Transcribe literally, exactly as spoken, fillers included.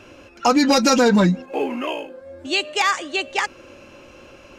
अभी बदत है भाई। oh, no. ये क्या ये क्या